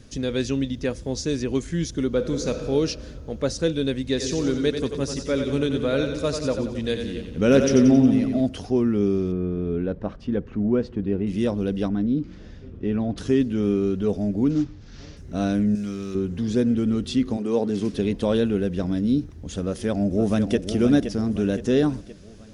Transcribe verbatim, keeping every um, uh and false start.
Une invasion militaire française et refuse que le bateau s'approche. En passerelle de navigation, le maître principal Groenendael trace la route du navire. Ben là, actuellement, on est entre le, la partie la plus ouest des rivières de la Birmanie et l'entrée de, de Rangoon, à une douzaine de nautiques en dehors des eaux territoriales de la Birmanie. Bon, ça va faire en gros vingt-quatre kilomètres hein, de la terre.